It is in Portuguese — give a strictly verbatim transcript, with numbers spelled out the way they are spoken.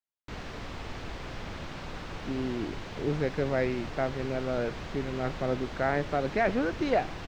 E o Zeca vai tá vendo ela tirando as malas do carro e fala: quer ajuda, tia?